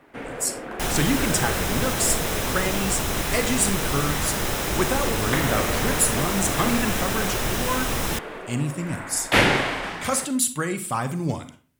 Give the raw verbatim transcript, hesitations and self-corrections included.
So you can tackle nooks, crannies, edges, and curves without worrying about drips, runs, uneven coverage, or anything else. Custom Spray five in one.